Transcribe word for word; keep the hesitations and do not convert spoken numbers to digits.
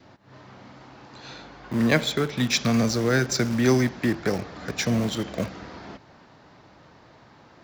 у меня все отлично называется белый пепел хочу музыку